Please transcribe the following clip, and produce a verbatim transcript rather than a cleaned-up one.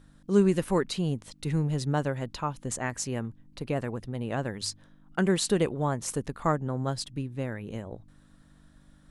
Louis the Fourteenth, to whom his mother had taught this axiom, together with many others, understood at once that the cardinal must be very ill.